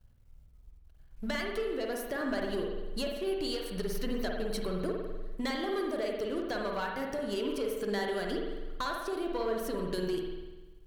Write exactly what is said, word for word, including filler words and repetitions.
Banking వ్యవస్థ మరియు FATF దృష్టిని తప్పించుకుంటూ నల్లమందు రైతులు తమ వాటాతో ఏమి చేస్తున్నారు అని ఆశ్చర్యపోవలసి ఉంటుంది.